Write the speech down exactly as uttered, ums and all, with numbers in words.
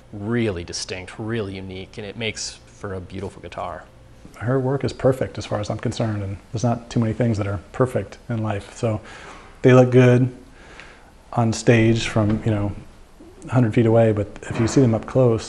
really distinct, really unique, and it makes for a beautiful guitar. Her work is perfect as far as I'm concerned, and there's not too many things that are perfect in life. So they look good on stage from, you know, a hundred feet away, but if you see them up close,